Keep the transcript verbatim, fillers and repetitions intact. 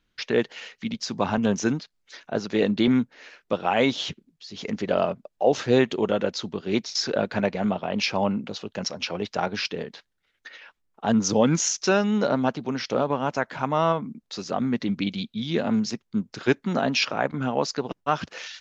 stellt, wie die zu behandeln sind. Also wer in dem Bereich sich entweder aufhält oder dazu berät, kann da gerne mal reinschauen. Das wird ganz anschaulich dargestellt. Ansonsten ähm, hat die Bundessteuerberaterkammer zusammen mit dem B D I am siebten dritten ein Schreiben herausgebracht,